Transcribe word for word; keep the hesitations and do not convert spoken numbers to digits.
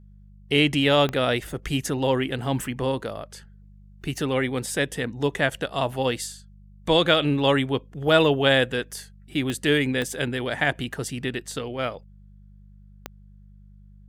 A D R guy for Peter Lorre and Humphrey Bogart. Peter Lorre once said to him, look after our voice. Bogart and Lorre were well aware that he was doing this, and they were happy because he did it so well.